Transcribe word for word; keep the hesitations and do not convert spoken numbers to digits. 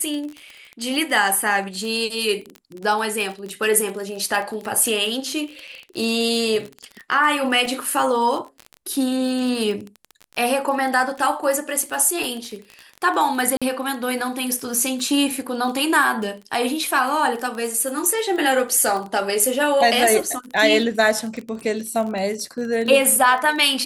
sim, de lidar, sabe? De dar um exemplo, de, por exemplo, a gente tá com um paciente e, ah, e o médico falou que é recomendado tal coisa pra esse paciente. Tá bom, mas ele recomendou e não tem estudo científico, não tem nada. Aí a gente fala, olha, talvez essa não seja a melhor opção, talvez seja o- Mas essa aí, opção aí aqui. eles acham que porque eles são médicos, eles. Exatamente.